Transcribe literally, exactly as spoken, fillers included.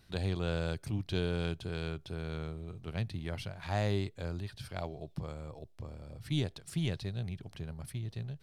de hele kloete, de, de, de rentejassen. Hij uh, ligt vrouwen op, uh, op uh, Fiat, Fiat-tinnen, niet op tinnen, maar Fiat-tinnen.